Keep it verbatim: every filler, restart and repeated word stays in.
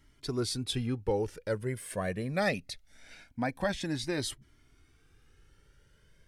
to listen to you both every Friday night. My question is this.